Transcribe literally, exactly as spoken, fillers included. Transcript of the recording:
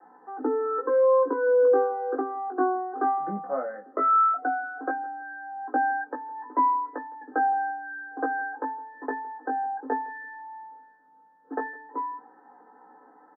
B part.